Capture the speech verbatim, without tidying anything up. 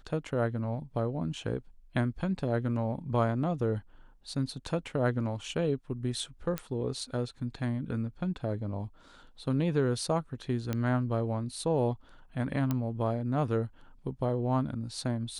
tetragonal by one shape and pentagonal by another, since a tetragonal shape would be superfluous as contained in the pentagonal. So neither is Socrates a man by one soul, an animal by another, but by one and the same soul.